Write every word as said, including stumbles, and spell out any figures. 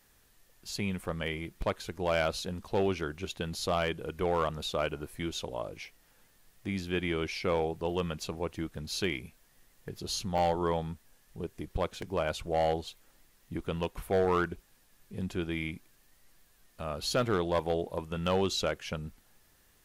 seen from a plexiglass enclosure just inside a door on the side of the fuselage. These videos show the limits of what you can see. It's a small room with the plexiglass walls. You can look forward into the uh, center level of the nose section,